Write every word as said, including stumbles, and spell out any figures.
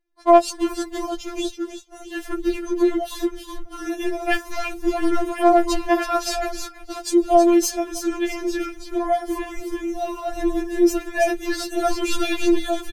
Frosty the villagers responded from different groups, hiding like that one of our teenagers, not to always have a solution to our faith in God and the things like that, these are the